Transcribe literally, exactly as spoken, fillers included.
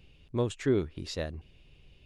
"Most true," he said.